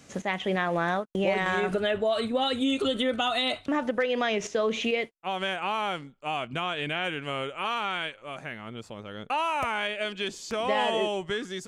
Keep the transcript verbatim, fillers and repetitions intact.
So it's actually not allowed? Yeah. What are you gonna, what, what are you gonna do about it? I'm gonna have to bring in my associate. Oh man, I'm uh, not in admin mode. I, uh, hang on just one second. I am just so is... busy.